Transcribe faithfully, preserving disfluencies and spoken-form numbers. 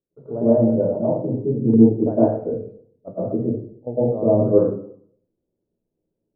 claim that nothing simply moves to taxes, but this is also under